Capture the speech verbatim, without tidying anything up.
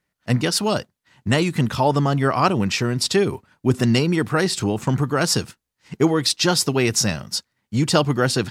And guess what? Now you can call them on your auto insurance too with the Name Your Price tool from Progressive. It works just the way it sounds. You tell Progressive